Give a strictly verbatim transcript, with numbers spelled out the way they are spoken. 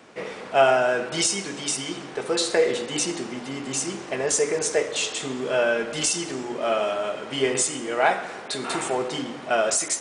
uh, D C to D C. The first stage is D C to D C, and then second stage to uh, D C to uh, V N C, right? To two forty, uh, sixty.